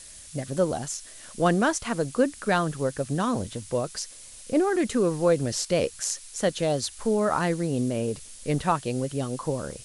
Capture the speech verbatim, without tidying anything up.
Nevertheless, one must have a good groundwork of knowledge of books in order to avoid mistakes, such as poor Irene made in talking with young Corey.